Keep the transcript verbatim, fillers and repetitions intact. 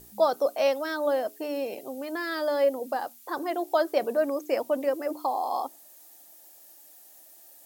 โกรธตัวเองมากเลยอะพี่หนูไม่น่าเลยหนูแบบทำให้ทุกคนเสียไปด้วยหนูเสียคนเดียวไม่พอ